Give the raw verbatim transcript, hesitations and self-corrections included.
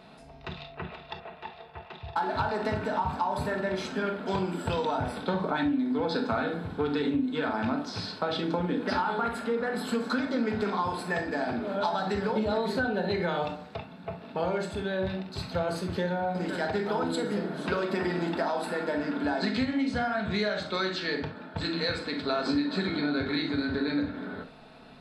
Alle denken auch Ausländer stört und sowas. Doch ein großer Teil wurde in ihrer Heimat falsch informiert. Der Arbeitsgeber ist zufrieden mit dem Ausländern, aber die Leute... Die Ausländer, egal. Baustelle, Straßenkeller... Ja, die Deutschen Leute will nicht der Ausländer nicht bleiben. Sie können nicht sagen, wir als Deutsche sind erste Klasse, die Türken oder Griechen oder Berliner.